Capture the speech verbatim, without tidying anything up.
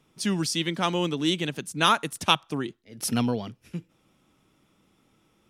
two receiving combo in the league, and if it's not, it's top three. It's number one.